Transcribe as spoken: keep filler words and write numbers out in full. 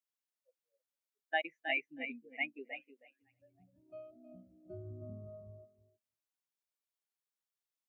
Nice, nice, nice. Thank you, thank you, thank you.